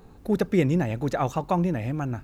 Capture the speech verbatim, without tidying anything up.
กูจะเปลี่ยนที่ไหนอะกูจะเอาเข้ากล้องที่ไหนให้มันอะ